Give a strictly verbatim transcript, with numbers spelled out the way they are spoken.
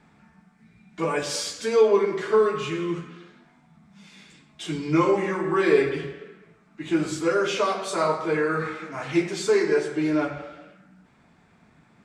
But I still would encourage you to know your rig, because there are shops out there, and I hate to say this, being a